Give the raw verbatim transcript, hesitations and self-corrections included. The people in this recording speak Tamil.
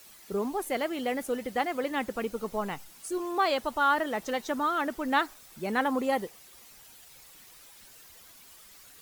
ரொம்ப செலவு இல்லன்னு சொல்லிட்டு தானே வெளிநாட்டு படிப்புக்கு போனேன். சும்மா எப்ப பாரு லட்ச லட்சமா அனுப்புனா என்னால முடியாது.